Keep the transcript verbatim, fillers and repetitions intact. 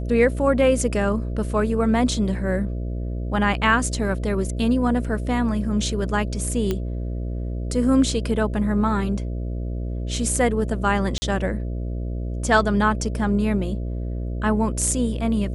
Three or four days ago, before you were mentioned to her, when I asked her if there was anyone of her family whom she would like to see, to whom she could open her mind, she said with a violent shudder, "Tell them not to come near me. I won't see any of